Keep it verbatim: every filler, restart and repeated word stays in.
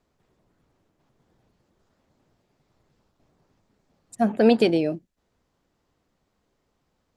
ちゃんと見てるよ。